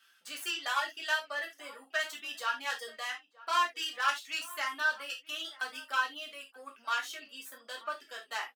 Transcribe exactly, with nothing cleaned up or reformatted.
जिसी लाल किला परख दे रूपै च बी जानेआ जंदा ऐ, भारती राश्ट्री सैना दे केईं अधिकारियें दे कोर्ट मार्शल गी संदर्भत करदा ऐ।